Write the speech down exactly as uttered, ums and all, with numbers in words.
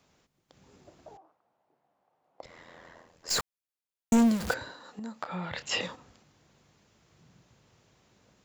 сколько денег на карте